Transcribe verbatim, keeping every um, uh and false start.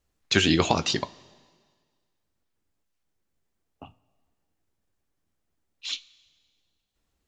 就是一个话题嘛。